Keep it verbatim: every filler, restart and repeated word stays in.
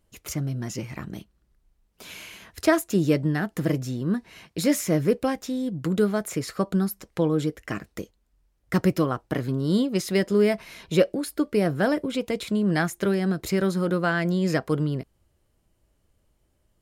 třemi mezi hrami. V části jedna tvrdím, že se vyplatí budovat si schopnost položit karty. Kapitola první vysvětluje, že ústup je veleužitečným nástrojem při rozhodování za podmínek